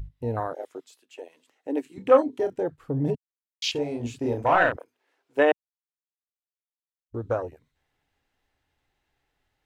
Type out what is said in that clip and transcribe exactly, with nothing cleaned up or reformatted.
in our efforts to change. And if you don't get their permission to change the environment, then rebellion.